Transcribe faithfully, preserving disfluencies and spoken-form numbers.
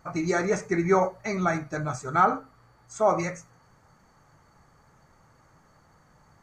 Diaria escribió en la Internacional Soviets